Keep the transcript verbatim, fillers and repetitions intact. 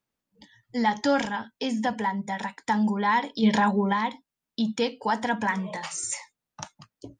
La torre és de planta rectangular irregular i té quatre plantes.